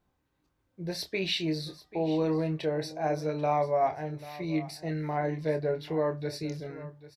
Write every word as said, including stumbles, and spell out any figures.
This species overwinters as a larva and feeds in mild weather throughout the season.